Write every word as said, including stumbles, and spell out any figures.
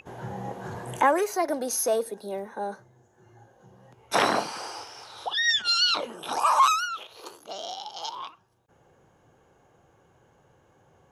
At least I can be safe in here, huh?